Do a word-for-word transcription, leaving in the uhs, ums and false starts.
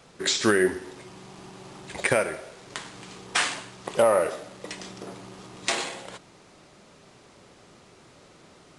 extreme cutting. All right.